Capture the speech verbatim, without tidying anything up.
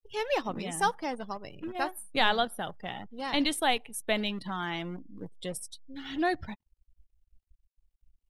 It can be a hobby. Yeah. Self-care is a hobby. Yeah. That's, yeah, I love self-care. Yeah. And just like spending time with just no, no pressure.